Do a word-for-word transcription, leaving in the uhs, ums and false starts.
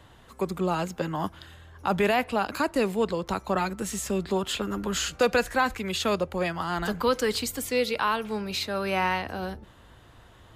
kot glasbeno. A bi rekla, kaj te je vodilo v ta korak, da si se odločila, da boš... To je pred kratkim išel, da povem, a ne? Tako, to je čisto sveži album, išel je... Uh...